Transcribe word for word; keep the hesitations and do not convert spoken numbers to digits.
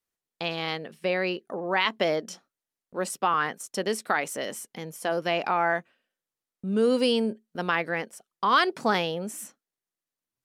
and very rapid response to this crisis. And so they are moving the migrants on planes